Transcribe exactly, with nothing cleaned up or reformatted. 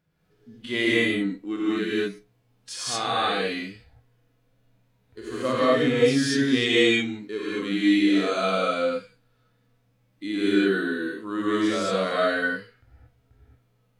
game would tie. If we're talking a major game, it would be uh, either Ruby Sapphire